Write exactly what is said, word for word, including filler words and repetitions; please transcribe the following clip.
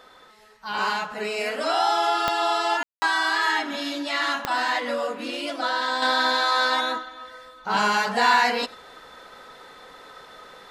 А природа меня полюбила, одарила.